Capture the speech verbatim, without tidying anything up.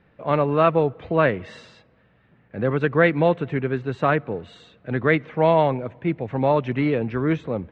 on a level place. And there was a great multitude of his disciples, and a great throng of people from all Judea and Jerusalem,